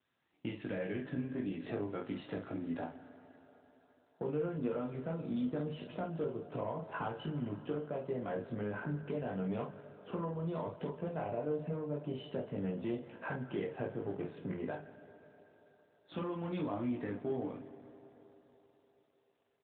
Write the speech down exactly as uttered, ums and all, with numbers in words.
이스라엘을 든든히 세워가기 시작합니다. 오늘은 열왕기상 이 장 십삼 절부터 사십육 절까지의 말씀을 함께 나누며 솔로몬이 어떻게 나라를 세워가기 시작했는지 함께 살펴보겠습니다. 솔로몬이 왕이 되고